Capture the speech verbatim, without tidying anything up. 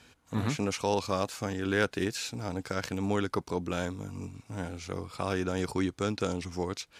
Mm-hmm. Als je naar school gaat, van je leert iets, nou, dan krijg je een moeilijke probleem. En nou ja, zo haal je dan je goede punten enzovoort.